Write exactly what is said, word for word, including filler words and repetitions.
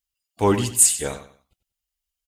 Policja.